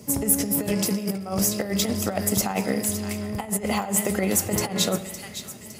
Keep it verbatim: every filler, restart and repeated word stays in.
is considered to be the most urgent threat to tigers, as it has the greatest potential